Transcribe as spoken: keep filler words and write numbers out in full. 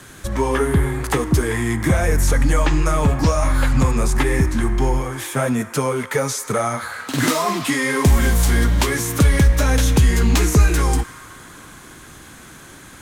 Бой, кто-то играет с огнем на углах, но нас греет любовь, а не только страх. Громкие улицы, быстрые тачки, мы за любовь.